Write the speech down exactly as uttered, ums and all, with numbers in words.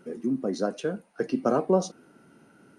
i un paisatge equiparables